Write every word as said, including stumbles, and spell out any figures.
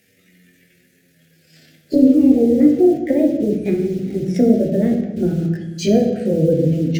He had a muffled great sound and saw the black mark jerk forward an inch